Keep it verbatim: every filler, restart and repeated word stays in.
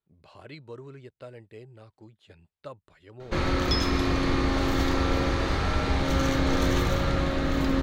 భారీ బరువులు ఎత్తాలంటే నాకు ఎంత భయమో.